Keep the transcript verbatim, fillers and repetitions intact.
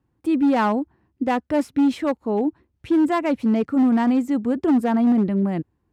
टिभिआव "दा कस्बी श'खौ फिन जागायफिन्नायखौ नुनानै जोबोद रंजानाय मोन्दोंमोन।